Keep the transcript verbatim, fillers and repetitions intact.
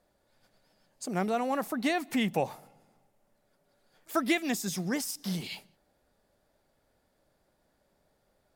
Sometimes I don't want to forgive people. Forgiveness is risky.